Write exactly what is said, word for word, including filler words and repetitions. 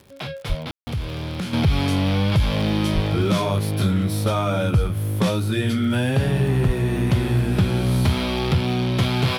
Lost inside a fuzzy maze,